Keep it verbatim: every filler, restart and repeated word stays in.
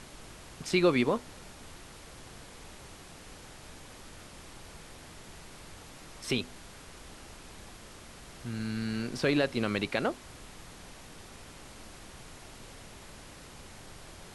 ¿Sigo vivo? Sí. Mm, ¿soy latinoamericano?